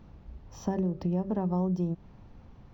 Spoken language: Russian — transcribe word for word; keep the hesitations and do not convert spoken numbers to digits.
салют я воровал деньги